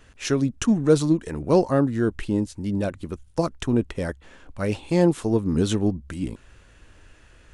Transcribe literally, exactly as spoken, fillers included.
Surely two resolute and well-armed Europeans need not give a thought to an attack by a handful of miserable beings.